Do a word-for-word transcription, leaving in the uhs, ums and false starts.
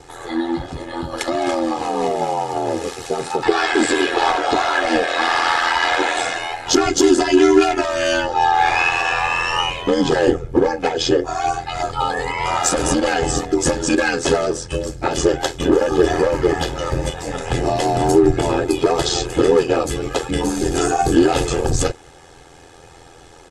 Churches, are you ready? D J, run that shit. Sexy dance, sexy dancers. I said, work it, work it. Oh my gosh, here we go. Yeah.